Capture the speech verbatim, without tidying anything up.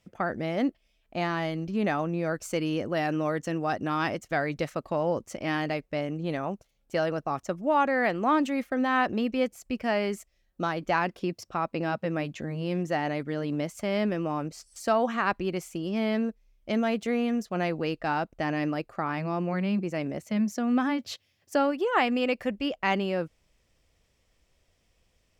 apartment. And, you know, New York City landlords and whatnot, it's very difficult. And I've been, you know, dealing with lots of water and laundry from that. Maybe it's because my dad keeps popping up in my dreams and I really miss him. And while I'm so happy to see him in my dreams, when I wake up, then I'm like crying all morning because I miss him so much. So, yeah, I mean, it could be any of